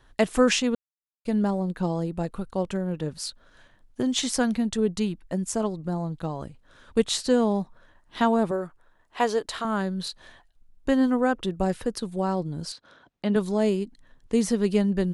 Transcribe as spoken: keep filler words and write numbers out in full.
At first she was in melancholy by quick alternatives. Then she sunk into a deep and settled melancholy, which still, however, has at times been interrupted by fits of wildness, and of late these have again been